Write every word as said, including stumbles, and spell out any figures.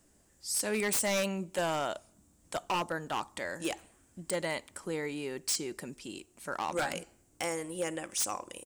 So you're saying the the Auburn doctor yeah. didn't clear you to compete for Auburn? Right, and he had never saw me.